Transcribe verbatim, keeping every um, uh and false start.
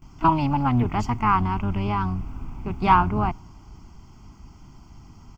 ช่วงนี้มันวันหยุดราชการนะรู้หรือยังหยุดยาวด้วย